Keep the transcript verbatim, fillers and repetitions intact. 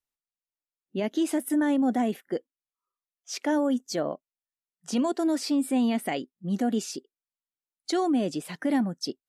焼きさつまいも大福、鹿追町、地元の新鮮野菜、緑市、長明寺桜餅、